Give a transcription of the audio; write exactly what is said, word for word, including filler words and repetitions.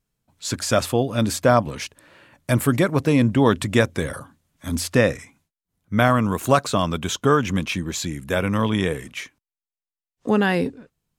successful and established, and forget what they endured to get there, and stay. Marin reflects on the discouragement she received at an early age. When I